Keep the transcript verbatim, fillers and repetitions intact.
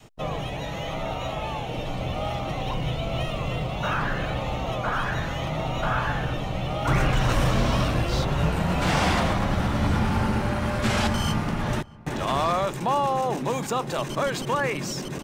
Darth Maul moves up to first place.